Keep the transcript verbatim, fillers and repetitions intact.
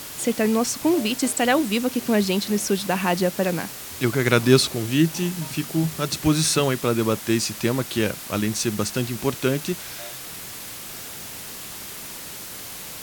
aceitar o nosso convite e estar ao vivo aqui com a gente no estúdio da Rádio Paraná. Eu que agradeço o convite e fico à disposição aí para debater esse tema que é, além de ser bastante importante,